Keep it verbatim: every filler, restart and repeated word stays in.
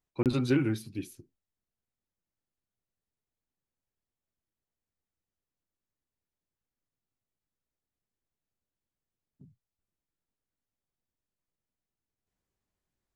건전지를 넣을 수도 있어.